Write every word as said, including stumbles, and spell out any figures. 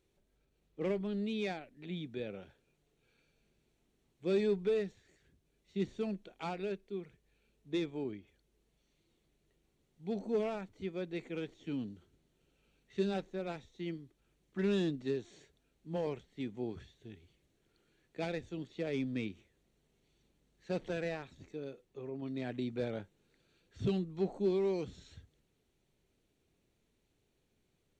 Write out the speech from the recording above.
România liberă. Vă iubesc și sunt alături de voi. Bucurați-vă de Crăciun și în același timp plângeți morții voștri, care sunt și ai mei. Să trăiască România liberă. Sunt bucuros